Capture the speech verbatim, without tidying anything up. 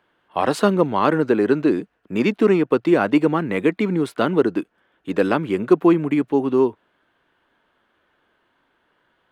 அரசாங்கம் மாறுனதுல இருந்து நிதித்துறைய பத்தி அதிகமா நெகட்டிவ் நியூஸ் தான் வருது. இதெல்லாம் எங்க போய் முடியப் போகுதோ?